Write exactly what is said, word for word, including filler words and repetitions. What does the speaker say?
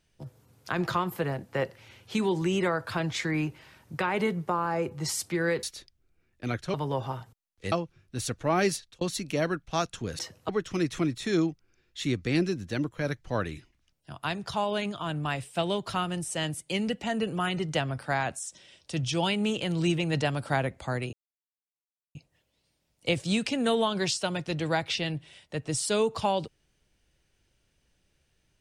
I'm confident that he will lead our country guided by the spirit in October of aloha. Now, the surprise Tulsi Gabbard plot twist. October twenty twenty-two, she abandoned the Democratic Party. Now, I'm calling on my fellow common sense, independent-minded Democrats to join me in leaving the Democratic Party. If you can no longer stomach the direction that the so-called